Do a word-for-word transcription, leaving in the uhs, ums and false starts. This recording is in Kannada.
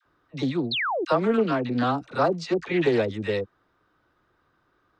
ಕಬಡ್ಡಿಯು ತಮಿಳುನಾಡಿನ ರಾಜ್ಯ ಕ್ರೀಡೆಯಾಗಿದೆ.